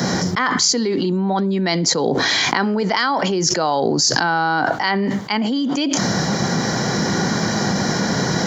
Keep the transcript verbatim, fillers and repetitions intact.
absolutely monumental. And without his goals, uh, and and he did